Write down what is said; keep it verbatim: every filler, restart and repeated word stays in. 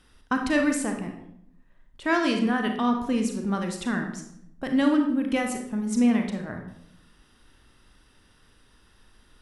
October second. Charlie is not at all pleased with Mother's terms, but no one would guess it from his manner to her.